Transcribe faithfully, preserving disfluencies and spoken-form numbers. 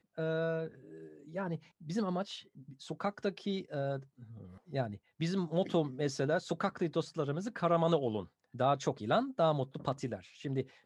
e, yani bizim amaç sokaktaki e, yani bizim motto mesela sokaktaki dostlarımızı Karaman'ı olun. Daha çok ilan, daha mutlu patiler. Şimdi